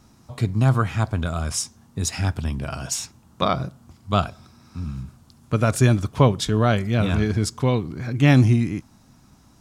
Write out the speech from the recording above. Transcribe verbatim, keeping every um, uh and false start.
What could never happen to us is happening to us. But. But. Mm. But that's the end of the quotes. You're right. Yeah, yeah. His quote, again, he